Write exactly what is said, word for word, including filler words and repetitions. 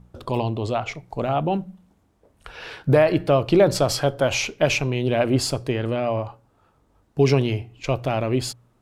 kalandozások korában. De itt a kilencszázhetes eseményre visszatérve, a pozsonyi csatára vissza,